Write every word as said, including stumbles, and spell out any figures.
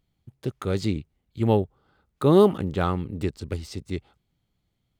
تہٕ قٲضی یِمو کٲم انجام دِژ بحیثیت